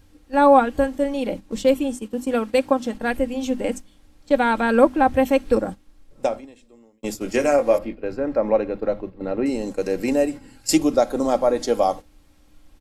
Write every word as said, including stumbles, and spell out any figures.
La o altă întâlnire cu șefii instituțiilor deconcentrate din județ, ce va avea loc la prefectură. Da, vine și domnul ministru Gerea, va fi prezent, am luat legătura cu dumnealui încă de vineri. Sigur, dacă nu mai apare ceva